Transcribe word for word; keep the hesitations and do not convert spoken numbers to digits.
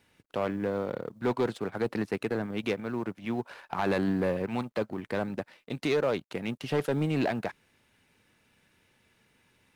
بتوع البلوجرز والحاجات اللي زي كده لما يجي يعملوا ريفيو على المنتج والكلام ده، انت ايه رايك؟ يعني انت شايفه مين اللي انجح؟